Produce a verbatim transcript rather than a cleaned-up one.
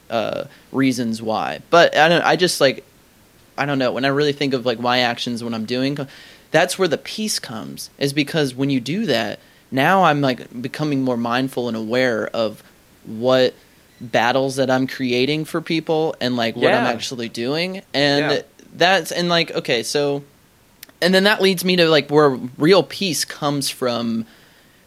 uh, reasons why. But I don't. I just like, I don't know. When I really think of like my actions when I'm doing, that's where the peace comes. Is because when you do that, now I'm like becoming more mindful and aware of what battles that I'm creating for people and like what yeah. I'm actually doing. And yeah. that's and like okay, so and then that leads me to like where real peace comes from.